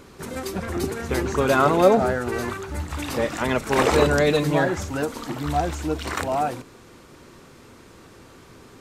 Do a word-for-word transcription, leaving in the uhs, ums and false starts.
Starting to slow down a little? Tire a little. Okay, I'm going to pull us in right in here. You might have slipped. You might have slipped the fly.